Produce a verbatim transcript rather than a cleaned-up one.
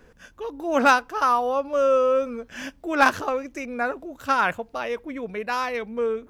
ก็กูรักเขาอะมึงกูรักเขาจริงๆนะถ้ากูขาดเขาไปกูอยู่ไม่ได้อะมึง